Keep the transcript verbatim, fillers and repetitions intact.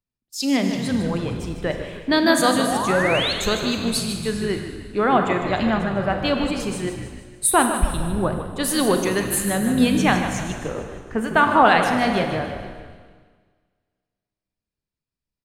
新人就是磨演技，对。那那时候就是觉得，除了第一部戏就是有让我觉得比较印象深刻之外，第二部戏其实算平稳，就是我觉得只能勉强及格。可是到后来现在演的